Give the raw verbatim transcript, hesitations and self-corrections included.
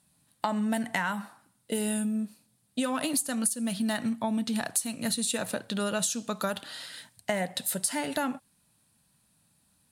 om man er øh, i overensstemmelse med hinanden og med de her ting. Jeg synes i hvert fald, det er noget, der er super godt at få talt om.